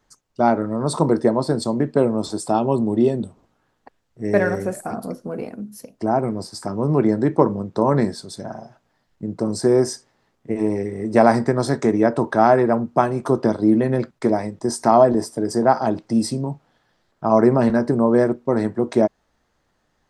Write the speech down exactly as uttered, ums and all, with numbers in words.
Claro, no nos convertíamos en zombie, pero nos estábamos muriendo. Pero nos Eh, estábamos muriendo, sí. Claro, nos estamos muriendo y por montones, o sea, entonces eh, ya la gente no se quería tocar, era un pánico terrible en el que la gente estaba, el estrés era altísimo. Ahora imagínate uno ver, por ejemplo, que